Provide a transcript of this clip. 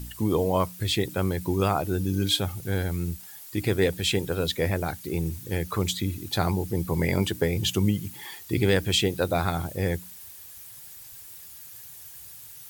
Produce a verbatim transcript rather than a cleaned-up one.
ud over patienter med godartede lidelser. Det kan være patienter, der skal have lagt en kunstig tarmåbning på maven tilbage, en stomi. Det kan være patienter, der har